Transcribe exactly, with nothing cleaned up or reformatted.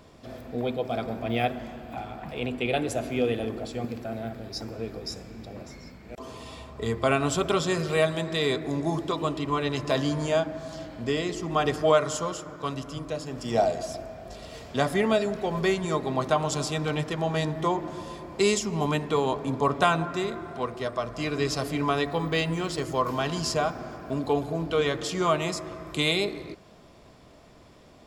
Un hueco para acompañar a, en este gran desafío de la educación que están realizando desde el CODICET. Muchas gracias. Eh, para nosotros es realmente un gusto continuar en esta línea de sumar esfuerzos con distintas entidades. La firma de un convenio, como estamos haciendo en este momento, es un momento importante porque a partir de esa firma de convenio se formaliza un conjunto de acciones que